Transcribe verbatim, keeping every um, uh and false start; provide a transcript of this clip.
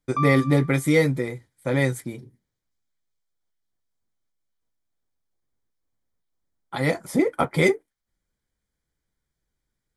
Del, del presidente Zelensky. ¿Allá? ¿Sí? ¿A qué?